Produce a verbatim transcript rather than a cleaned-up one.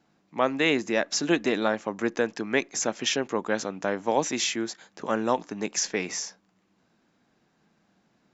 Monday is the absolute deadline for Britain to make sufficient progress on divorce issues to unlock the next phase